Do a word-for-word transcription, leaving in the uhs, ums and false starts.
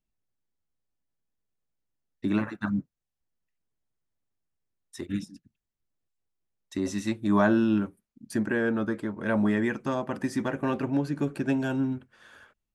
Sí, claro, y tam- sí, sí, sí. Sí, sí, sí. Igual siempre noté que era muy abierto a participar con otros músicos que tengan